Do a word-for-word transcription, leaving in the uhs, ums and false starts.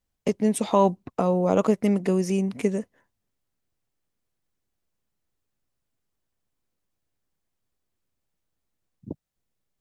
اتنين صحاب او علاقة اتنين متجوزين كده.